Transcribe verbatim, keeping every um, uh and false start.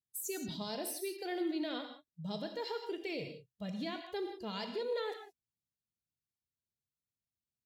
स्य भारस्वीकरणं विना भवतः कृते पर्याप्तं कार्यं नास्ति।